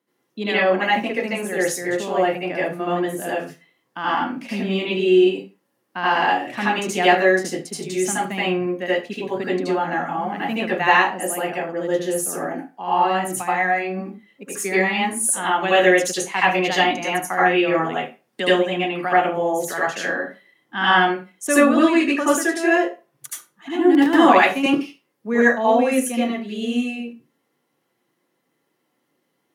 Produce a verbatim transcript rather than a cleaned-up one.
You know, you know when I think of things that are spiritual, I think of moments of um, community, uh, coming together to, to do something that people couldn't do on their own. I think of that as like a religious or an awe-inspiring experience, um, whether it's just having a giant dance party or like building an incredible structure. Um, so will we be closer to it? I don't know. I think we're always going to be